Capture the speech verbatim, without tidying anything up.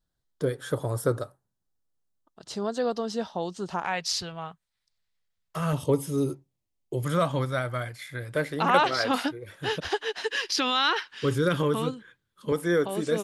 对，是黄色的。请问这个东西猴子它爱吃吗？啊，猴子，我不知道猴子爱不爱吃，但是应该不啊，什么 爱吃。什么？我觉得猴子，猴子猴子也有自己的猴子